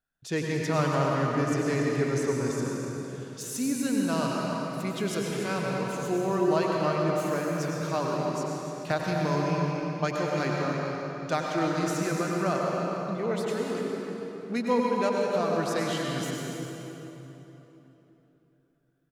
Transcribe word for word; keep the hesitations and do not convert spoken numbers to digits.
Taking time out of your busy day to give us a listen. Season nine features a panel of four like-minded friends and colleagues: Kathy Money, Michael Piper, Doctor Alicia Monroe, and yours truly. We've opened up the conversation this